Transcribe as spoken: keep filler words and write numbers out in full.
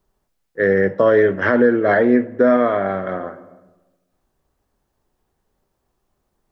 آه، طيب هل اللعيب ده